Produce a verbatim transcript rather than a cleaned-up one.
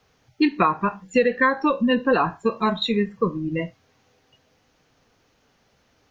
Il Papa si è recato nel palazzo arcivescovile.